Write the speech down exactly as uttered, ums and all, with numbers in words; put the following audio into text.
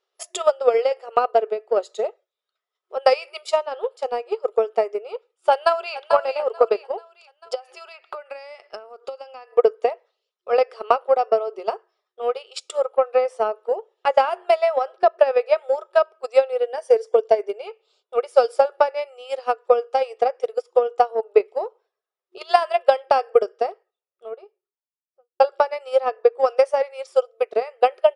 ಅಷ್ಟು ಒಂದು ಒಳ್ಳೆ ಘಮ ಬರಬೇಕು ಅಷ್ಟೇ. ಒಂದ್ ಐದ್ ನಿಮಿಷ ನಾನು ಚೆನ್ನಾಗಿ ಹುರ್ಕೊಳ್ತಾ ಇದ್ದೀನಿ. ಸಣ್ಣ ಉರಿ ಇಟ್ಕೊಂಡೇನೆ ಹುರ್ಕೋಬೇಕು. ಜಾಸ್ತಿ ಉರಿ ಇಟ್ಕೊಂಡ್ರೆ ಹೊತ್ತೋದಂಗ ಆಗ್ಬಿಡುತ್ತೆ, ಒಳ್ಳೆ ಘಮ ಕೂಡ ಬರೋದಿಲ್ಲ. ನೋಡಿ ಇಷ್ಟು ಹುರ್ಕೊಂಡ್ರೆ ಸಾಕು. ಅದಾದ್ಮೇಲೆ ಒಂದ್ ಕಪ್ ರವೆಗೆ ಮೂರ್ ಕಪ್ ಕುದಿಯೋ ನೀರನ್ನ ಸೇರಿಸ್ಕೊಳ್ತಾ ಇದ್ದೀನಿ. ನೋಡಿ ಸ್ವಲ್ಪ ಸ್ವಲ್ಪನೇ ನೀರ್ ಹಾಕೊಳ್ತಾ ಈ ತರ ತಿರುಗಿಸ್ಕೊಳ್ತಾ ಹೋಗ್ಬೇಕು, ಇಲ್ಲ ಅಂದ್ರೆ ಗಂಟ್ ಆಗ್ಬಿಡುತ್ತೆ. ನೋಡಿ ಸ್ವಲ್ಪನೇ ನೀರ್ ಹಾಕ್ಬೇಕು, ಒಂದೇ ಸಾರಿ ನೀರ್ ಸುರಿದ್ ಬಿಟ್ರೆ ಗಂಟ್ ಗಂಟ್